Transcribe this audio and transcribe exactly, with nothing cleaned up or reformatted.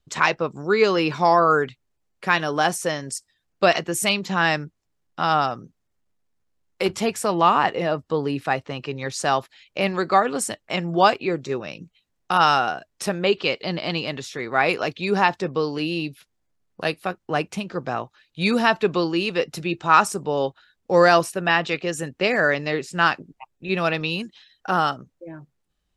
type of really hard kind of lessons. But at the same time, um, it takes a lot of belief, I think, in yourself, and regardless in what you're doing, uh, to make it in any industry, right? Like you have to believe, like, fuck, like Tinkerbell, you have to believe it to be possible, or else the magic isn't there. And there's not, you know what I mean? Um, yeah.